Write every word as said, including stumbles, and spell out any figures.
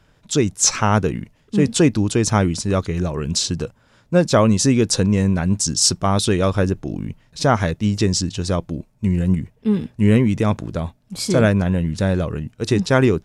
最差的鱼，所以最毒最差鱼是要给老人吃的。嗯、那假如你是一个成年男子，十八岁要开始捕鱼，下海第一件事就是要捕女人鱼，嗯，女人鱼一定要捕到，再来男人鱼，再来老人鱼，而且家里有